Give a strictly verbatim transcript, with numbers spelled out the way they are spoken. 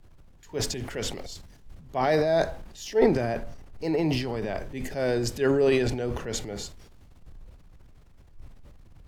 Twisted Christmas. Buy that, stream that, and enjoy that, because there really is no Christmas